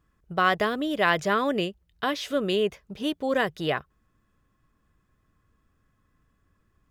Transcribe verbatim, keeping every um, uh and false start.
बादामी राजाओं ने अश्वमेध भी पूरा किया।